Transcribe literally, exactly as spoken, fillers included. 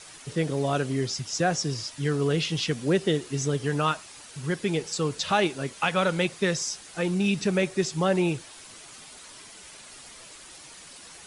I think a lot of your success is your relationship with it is like, you're not gripping it so tight. Like, I got to make this, I need to make this money.